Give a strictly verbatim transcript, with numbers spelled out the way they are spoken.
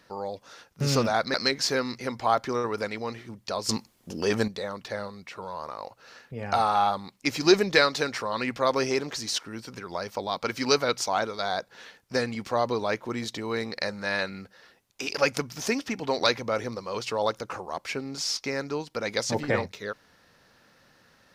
rural. Mm. So that makes him him popular with anyone who doesn't live in downtown Toronto. Yeah. Um, if you live in downtown Toronto, you probably hate him because he screws with your life a lot. But if you live outside of that, then you probably like what he's doing. And then, he, like, the, the things people don't like about him the most are all, like, the corruption scandals. But I guess if okay. you don't care...